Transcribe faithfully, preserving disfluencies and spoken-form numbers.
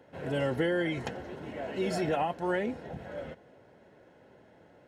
that are very easy to operate.